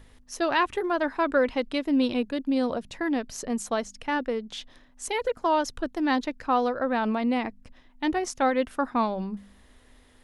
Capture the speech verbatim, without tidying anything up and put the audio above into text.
So after Mother Hubbard had given me a good meal of turnips and sliced cabbage, Santa Claus put the magic collar around my neck, and I started for home.